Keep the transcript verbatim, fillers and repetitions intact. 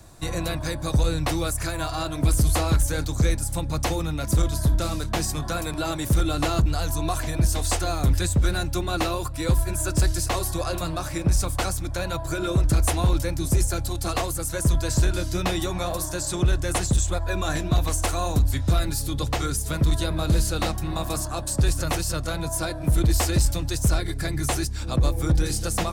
In ein Paper rollen, du hast keine Ahnung, was du sagst. Ja, du redest von Patronen, als würdest du damit nicht nur deinen Lami-Füller laden. Also mach hier nicht auf stark. Und ich bin ein dummer Lauch, geh auf Insta, check dich aus, du Allmann. Mach hier nicht auf krass mit deiner Brille und halt's Maul. Denn du siehst halt total aus, als wärst du der stille, dünne Junge aus der Schule, der sich durch Rap immerhin mal was traut. Wie peinlich du doch bist, wenn du jämmerlicher Lappen mal was abstichst. Dann sicher deine Zeiten für die Schicht und ich zeige kein Gesicht. Aber würde ich das machen?